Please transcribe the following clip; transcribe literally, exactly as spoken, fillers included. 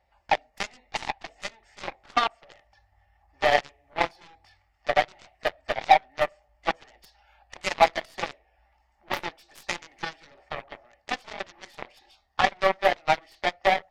I didn't, I didn't feel confident that it wasn't, that I didn't, that, that I had enough evidence. Again, like I said, whether it's the state of New Jersey or the federal government, it doesn't have the resources. I know that and I respect that.